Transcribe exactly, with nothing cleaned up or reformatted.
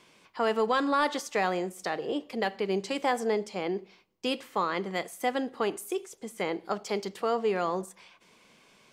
However, one large Australian study conducted in two thousand ten did find that seven point six percent of ten to twelve year olds